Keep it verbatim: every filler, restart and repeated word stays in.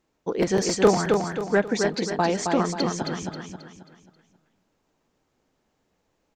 is a storm, represented by a storm design.